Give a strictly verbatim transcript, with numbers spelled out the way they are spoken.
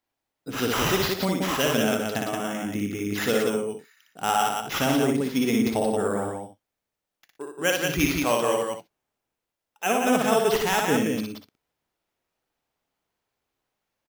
It's a six point seven out of ten on IMDb, so uh, sounds like feeding Tall Girl. Rest in peace, Tall Girl. I don't know how this happened.